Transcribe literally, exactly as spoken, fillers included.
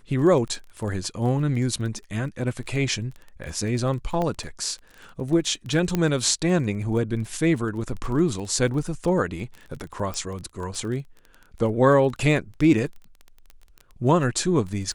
He wrote, for his own amusement and edification, essays on politics, of which gentlemen of standing who had been favored with a perusal said with authority, at the Crossroads grocery, "The world can't beat it." One or two of these